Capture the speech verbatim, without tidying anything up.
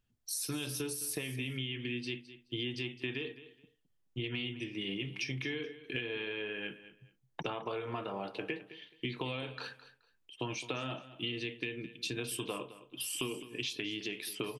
Sınırsız sevdiğim yiyebilecek yiyecekleri yemeyi dileyeyim. Çünkü eee, daha barınma da var tabii. İlk olarak sonuçta yiyeceklerin içinde su da su işte yiyecek su.